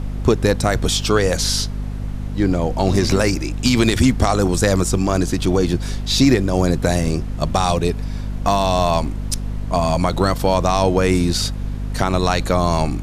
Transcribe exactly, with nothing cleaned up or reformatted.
put that type of stress, you know, on his lady. Even if he probably was having some money situations, she didn't know anything about it. Um, uh, my grandfather always kind of like um,